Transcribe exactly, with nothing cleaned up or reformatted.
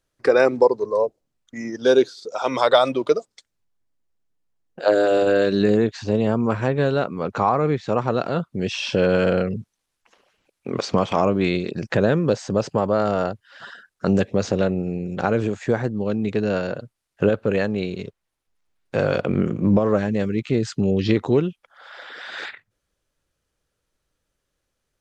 كلام برضو اللي هو في ليركس اهم حاجه عنده كده. آه الليركس تاني اهم حاجة؟ لا، ما- كعربي بصراحة لا، مش آه بسمعش عربي الكلام، بس بسمع بقى. عندك مثلا، عارف في واحد مغني كده، رابر يعني، آه بره يعني امريكي، اسمه جي كول.